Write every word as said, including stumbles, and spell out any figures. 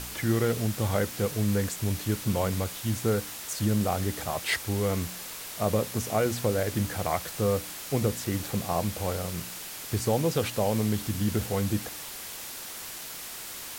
Türe unterhalb der unlängst montierten neuen Markise zieren lange Kratzspuren, aber das alles verleiht ihm Charakter und erzählt von Abenteuern. Besonders erstaunen mich die liebevollen Details.